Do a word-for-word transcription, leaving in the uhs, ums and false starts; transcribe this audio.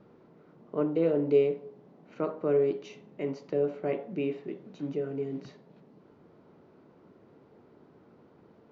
Ondeh Ondeh Frog Porridge and Stir Fried Beef with Ginger Onions